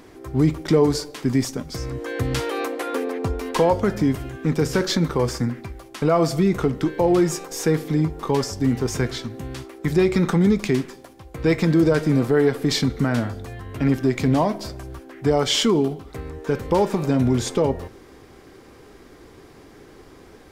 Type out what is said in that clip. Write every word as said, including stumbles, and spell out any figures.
we close the distance. Cooperative intersection crossing allows vehicles to always safely cross the intersection. If they can communicate, they can do that in a very efficient manner. And if they cannot, they are sure that both of them will stop